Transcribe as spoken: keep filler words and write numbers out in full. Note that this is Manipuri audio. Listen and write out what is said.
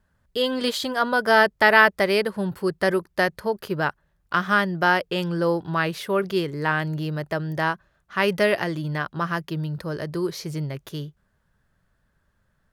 ꯏꯪ ꯂꯤꯁꯤꯡ ꯑꯃꯒ ꯇꯔꯥꯇꯔꯦꯠ ꯍꯨꯝꯐꯨꯇꯔꯨꯛꯇ ꯊꯣꯛꯈꯤꯕ ꯑꯍꯥꯟꯕ ꯑꯦꯡꯂꯣ ꯃꯥꯏꯁꯣꯔꯒꯤ ꯂꯥꯟꯒꯤ ꯃꯇꯝꯗ ꯍꯥꯏꯗꯔ ꯑꯂꯤꯅ ꯃꯍꯥꯛꯀꯤ ꯃꯤꯡꯊꯣꯜ ꯑꯗꯨ ꯁꯤꯖꯤꯟꯅꯈꯤ꯫